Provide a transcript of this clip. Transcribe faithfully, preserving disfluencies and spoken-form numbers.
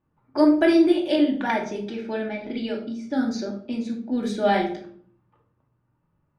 Comprende el valle que forma el río Isonzo en su curso alto.